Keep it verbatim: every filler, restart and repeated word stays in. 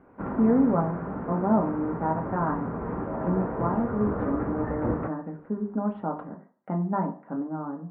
Here he was, alone without a guide, in this wild region where there was neither food nor shelter, and night coming on.